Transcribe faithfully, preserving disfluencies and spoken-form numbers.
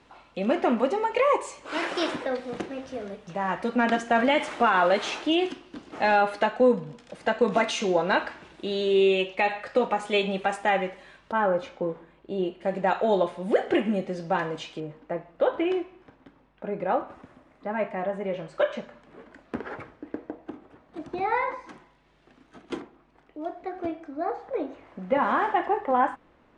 И мы там будем играть. Смотри, что нужно делать. Да, тут надо вставлять палочки э, в, такой, в такой бочонок. И как кто последний поставит палочку, и когда Олаф выпрыгнет из баночки, так тот и проиграл. Давай-ка разрежем скотчик. Yes. Вот такой классный. Да, такой классный.